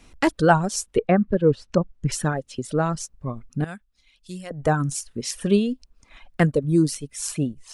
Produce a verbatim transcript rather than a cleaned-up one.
At last the emperor stopped beside his last partner. He had danced with three, and the music ceased.